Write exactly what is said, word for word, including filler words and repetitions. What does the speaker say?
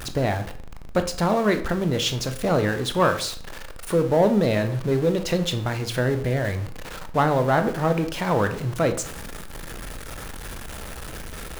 is bad, but to tolerate premonitions of failure is worse. For a bold man may win attention by his very bearing, while a rabbit-hearted coward invites